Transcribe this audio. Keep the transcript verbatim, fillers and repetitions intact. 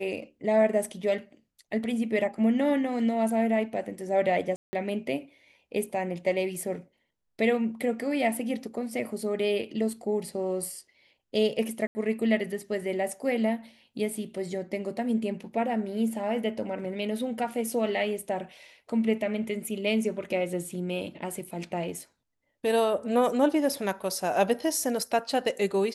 eh, la verdad es que yo al, al principio era como, no, no, no vas a ver iPad, entonces ahora ella solamente está en el televisor. Pero creo que voy a seguir tu consejo sobre los cursos eh, extracurriculares después de la escuela y así pues yo tengo también tiempo para mí, ¿sabes? De tomarme al menos un café sola y estar completamente en silencio porque a veces sí me hace falta eso. Pero no, no olvides una cosa, a veces se nos tacha de egoístas